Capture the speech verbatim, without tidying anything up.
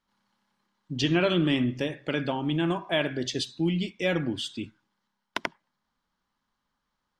Generalmente predominano erbe, cespugli e arbusti.